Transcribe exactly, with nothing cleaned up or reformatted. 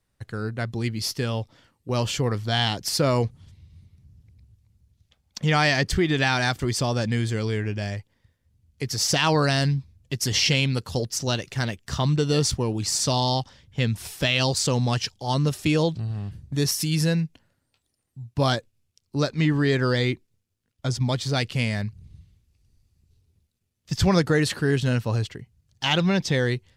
record. I believe he's still well short of that. So, you know, I, I tweeted out after we saw that news earlier today, it's a sour end. It's a shame the Colts let it kind of come to this where we saw him fail so much on the field mm-hmm. this season. But let me reiterate as much as I can. It's one of the greatest careers in N F L history. Adam Vinatieri